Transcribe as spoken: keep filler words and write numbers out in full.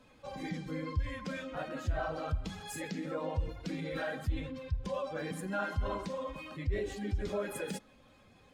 Ты был, ты был от начала всех миров, ты один. Творец наш Бог, ты вечный живой царь.